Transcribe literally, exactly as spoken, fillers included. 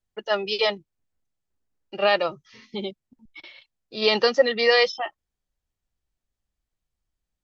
también, raro. Y entonces en el video ella,